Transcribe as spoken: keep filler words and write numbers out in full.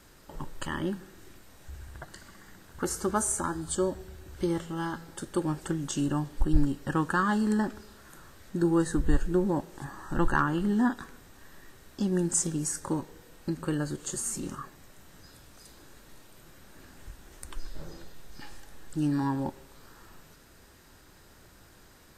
ok, questo passaggio per tutto quanto il giro, quindi rocaille, due super duo rocaille e mi inserisco in quella successiva. Di nuovo